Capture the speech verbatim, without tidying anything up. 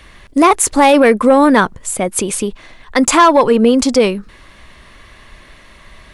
"Let's play we're grown up," said Cece, "and tell what we mean to do."